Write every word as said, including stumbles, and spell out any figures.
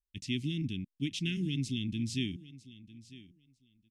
of London, which now runs London Zoo.